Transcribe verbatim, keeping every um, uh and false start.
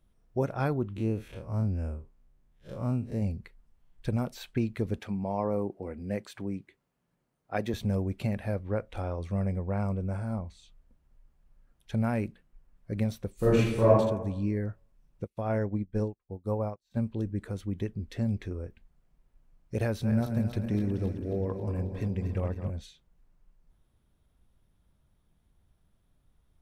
what I would give to unknow, to unthink, to not speak of a tomorrow or a next week. I just know we can't have reptiles running around in the house. Tonight, against the first frost of the year, the fire we built will go out simply because we didn't tend to it. It has nothing to do with a war on impending darkness.